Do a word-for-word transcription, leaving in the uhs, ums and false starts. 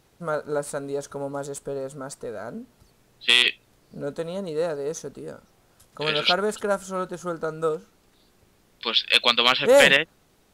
las sandías como más esperes más te dan? Sí. No tenía ni idea de eso, tío. Como eso en el Harvest Craft solo te sueltan dos. Pues eh, cuanto más esperes... ¡Eh!